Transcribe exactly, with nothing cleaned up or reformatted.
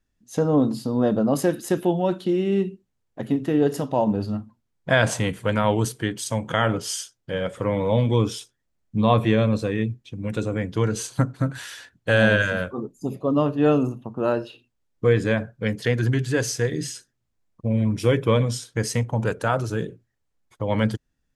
Você não, você não lembra, não? Você, você formou aqui, aqui no interior de São Paulo mesmo, né? É, assim, foi na U S P de São Carlos. É, foram longos nove anos aí, de muitas aventuras. É, você É, ficou, você ficou nove anos na faculdade. pois é, eu entrei em dois mil e dezesseis, com dezoito anos recém-completados aí. Foi um momento